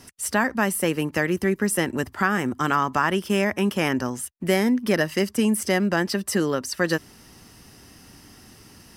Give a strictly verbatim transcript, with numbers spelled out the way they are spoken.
Start by saving thirty-three percent with Prime on all body care and candles. Then get a fifteen stem bunch of tulips for just